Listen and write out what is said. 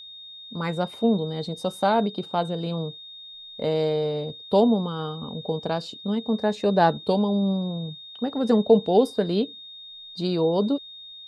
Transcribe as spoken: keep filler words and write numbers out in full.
mais a fundo, né? A gente só sabe que faz ali um, eh, toma uma, um contraste, não é contraste iodado, toma um, como é que eu vou dizer, um composto ali de iodo